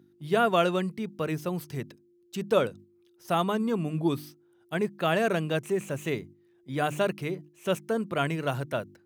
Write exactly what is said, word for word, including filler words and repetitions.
या वाळवंटी परिसंस्थेत चितळ, सामान्य मुंगूस आणि काळ्या रंगाचे ससे यासारखे सस्तन प्राणी राहतात.